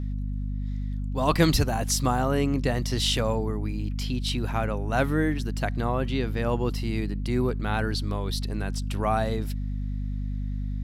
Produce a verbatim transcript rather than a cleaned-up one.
Welcome to That Smiling Dentist Show, where we teach you how to leverage the technology available to you to do what matters most, and that's drive